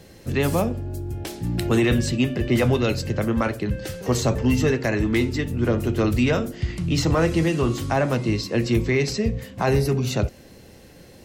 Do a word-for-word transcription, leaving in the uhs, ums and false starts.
Neva ho anirem seguint perquè hi ha models que també marquen força pluja de cara a diumenge durant tot el dia i setmana que ve, doncs, ara mateix el G P S ha desdibuixat